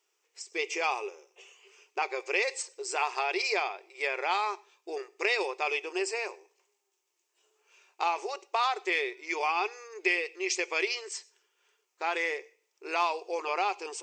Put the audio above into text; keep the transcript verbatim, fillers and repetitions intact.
specială. Dacă vreți, Zaharia era un preot al lui Dumnezeu. A avut parte Ioan de niște părinți care l-au onorat în